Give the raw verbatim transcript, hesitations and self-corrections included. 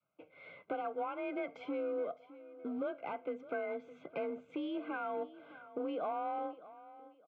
But I wanted to look at this verse and see how we all